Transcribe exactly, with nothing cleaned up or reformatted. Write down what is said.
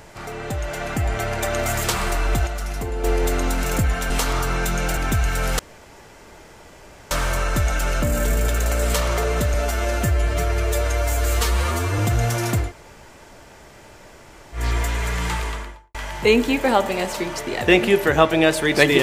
Thank you for helping us reach the end. Thank you for helping us reach Thank the end.